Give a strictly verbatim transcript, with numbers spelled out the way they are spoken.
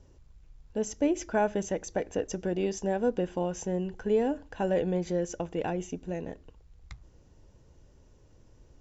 the spacecraft is expected to produce never-before-seen clear, colour images of the icy planet.